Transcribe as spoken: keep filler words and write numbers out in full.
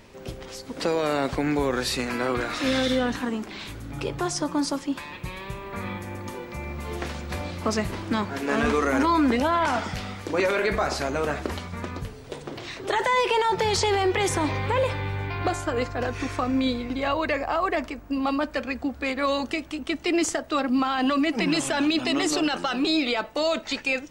Estaba con vos recién, Laura. Sí, haber ido al jardín. ¿Qué pasó con Sofi? José, no. Anda en algo raro. ¿Dónde vas? Voy a ver qué pasa, Laura. Trata de que no te lleven preso, ¿vale? Vas a dejar a tu familia, ahora, ahora que mamá te recuperó, que, que, que tenés a tu hermano, me tenés no, a mí, no, tenés no, no, una no. familia, Pochi, que...